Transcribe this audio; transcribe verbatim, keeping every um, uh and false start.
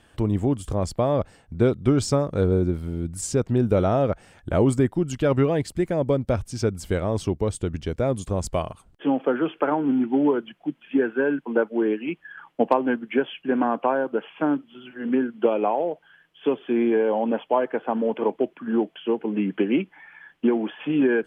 au niveau du transport de deux cent dix-sept mille dollars. La hausse des coûts du carburant explique en bonne partie cette différence au poste budgétaire du transport. Si on fait juste prendre au niveau euh, du coût de diesel pour la voirie, on parle d'un budget supplémentaire de cent dix-huit mille dollars. Ça, c'est, euh, on espère que ça ne montera pas plus haut que ça pour les prix. Il y a aussi euh,